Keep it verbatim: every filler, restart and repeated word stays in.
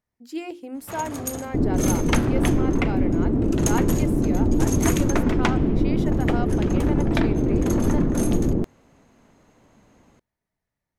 राज्ये हिंसा न्यूना जाता इत्यस्मात् कारणात् राज्यस्य अर्थव्यवस्था विशेषतः पर्यटनक्षेत्रे उन्नता।